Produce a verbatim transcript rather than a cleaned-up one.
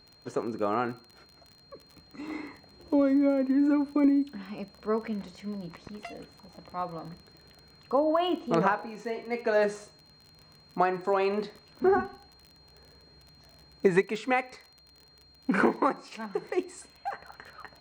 But something's going on. Oh my god, you're so funny. It broke into too many pieces. That's a problem. Go away, Theo. Well, happy Saint Nicholas, mein Freund. Is it geschmeckt? Watch the face.